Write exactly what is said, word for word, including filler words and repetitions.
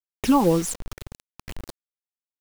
clause,